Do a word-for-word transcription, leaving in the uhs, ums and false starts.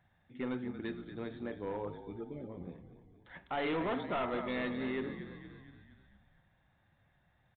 pequenas empresas, grandes negócios, coisa do homem. Aí eu gostava, ganhar dinheiro.